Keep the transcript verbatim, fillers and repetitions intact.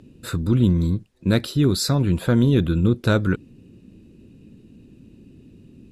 Adolphe Bouligny naquit au sein d'une famille de notables.